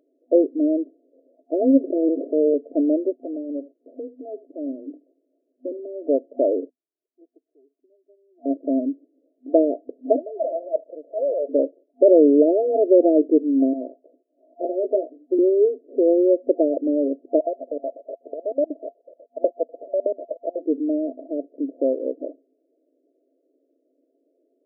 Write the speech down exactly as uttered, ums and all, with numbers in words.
eight months, I have gone through a tremendous amount of personal change in my workplace, awesome, but something that I had control over, but a lot of it I did not. And I got very serious about my responsibility. I did not have control over.